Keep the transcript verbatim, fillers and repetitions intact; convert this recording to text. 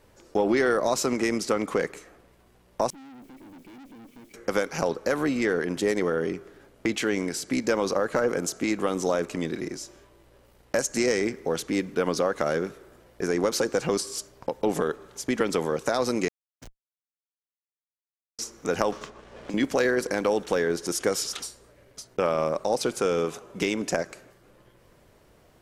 Well, we are Awesome Games Done Quick. Awesome event held every year in January, featuring Speed Demos Archive and Speed Runs Live communities. S D A, or Speed Demos Archive, is a website that hosts over speedruns over a thousand games that help new players and old players discuss uh, all sorts of game tech